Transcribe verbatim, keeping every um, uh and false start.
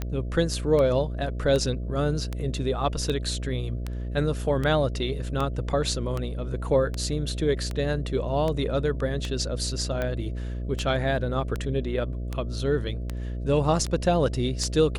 The Prince Royal, at present, runs into the opposite extreme, and the formality, if not the parsimony, of the court seems to extend to all the other branches of society which I had an opportunity of observing, though hospitality still